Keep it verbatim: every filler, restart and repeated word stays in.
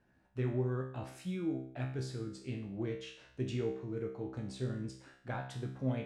There were a few episodes in which the geopolitical concerns got to the point